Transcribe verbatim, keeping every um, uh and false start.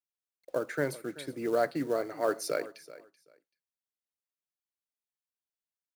are transferred to the Iraqi-run Hard Site.